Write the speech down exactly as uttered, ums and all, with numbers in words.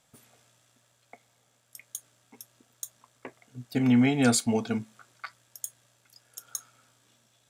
Тем не менее, смотрим.